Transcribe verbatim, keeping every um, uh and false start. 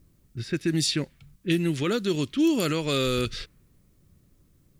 de cette émission. Et nous voilà de retour. Alors, euh,